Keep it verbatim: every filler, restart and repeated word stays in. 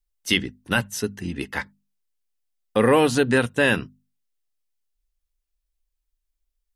девятнадцатый века. Роза Бертен.